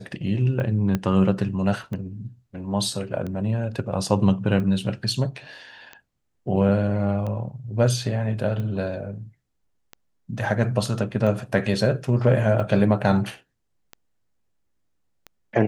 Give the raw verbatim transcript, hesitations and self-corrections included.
تقيل، لأن تغيرات المناخ من من مصر لألمانيا تبقى صدمة كبيرة بالنسبة لجسمك. و- وبس يعني ده ال... دي حاجات بسيطة كده في التجهيزات، والباقي هكلمك عنه.